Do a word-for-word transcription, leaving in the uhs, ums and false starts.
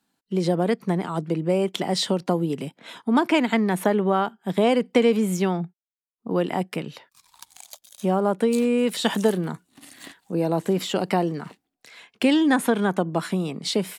اللي جبرتنا نقعد بالبيت لأشهر طويلة، وما كان عنا سلوى غير التلفزيون والأكل. يا لطيف شو حضرنا ويا لطيف شو أكلنا، كلنا صرنا طباخين شف